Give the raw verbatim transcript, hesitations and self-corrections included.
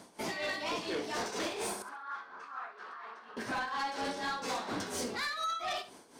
Cry, but I want to.